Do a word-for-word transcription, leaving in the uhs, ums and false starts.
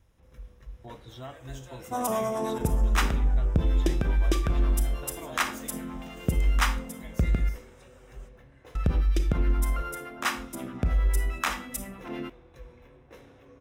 Pod żadnym pozorem nie może kilka przejmować wyciągnięte broni.